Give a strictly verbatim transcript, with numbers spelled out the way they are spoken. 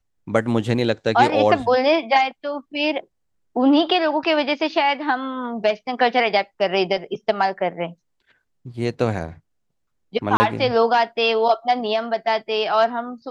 But मुझे नहीं लगता कि और ये और। सब बोलने जाए तो फिर उन्हीं के लोगों की वजह से शायद हम वेस्टर्न कल्चर अडेप्ट कर रहे हैं, इधर इस्तेमाल कर रहे हैं। ये तो है। जो मतलब बाहर कि से लोग आते हैं वो अपना नियम बताते हैं और हम